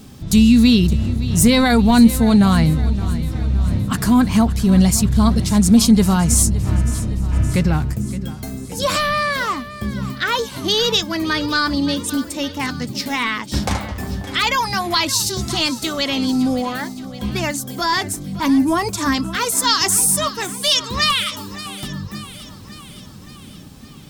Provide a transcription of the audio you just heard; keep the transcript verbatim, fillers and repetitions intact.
Do you read zero one four nine? I can't help you unless you plant the transmission device. Good luck. Yeah! I hate it when my mommy makes me take out the trash. I don't know why she can't do it anymore. There's bugs, and one time I saw a super big rat.